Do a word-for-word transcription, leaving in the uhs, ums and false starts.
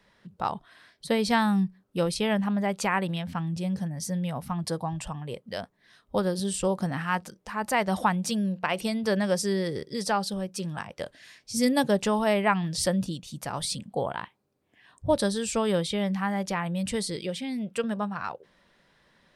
包。所以像有些人他们在家里面房间可能是没有放遮光窗帘的，或者是说可能他他在的环境白天的那个是日照是会进来的，其实那个就会让身体提早醒过来。或者是说有些人他在家里面确实有些人就没办法